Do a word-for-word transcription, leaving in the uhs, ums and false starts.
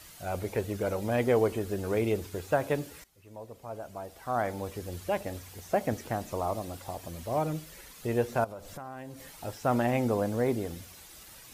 uh, because you've got omega, which is in radians per second. If you multiply that by time, which is in seconds, the seconds cancel out on the top and the bottom. So you just have a sine of some angle in radians.